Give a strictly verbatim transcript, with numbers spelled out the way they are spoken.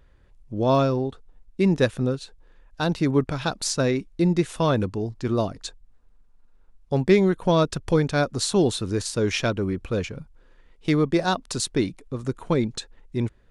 wild, indefinite, and he would perhaps say indefinable delight. On being required to point out the source of this so shadowy pleasure, he would be apt to speak of the quaint, in